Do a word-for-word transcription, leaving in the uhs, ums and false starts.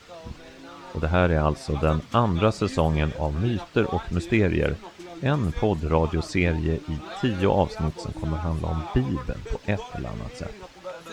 Och det här är alltså den andra säsongen av Myter och Mysterier, en poddradioserie i tio avsnitt som kommer handla om Bibeln på ett eller annat sätt.